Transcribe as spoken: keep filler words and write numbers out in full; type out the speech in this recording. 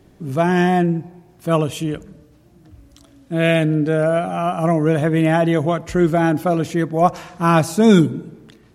Vine Fellowship. And uh, I don't really have any idea what True Vine Fellowship was. I assume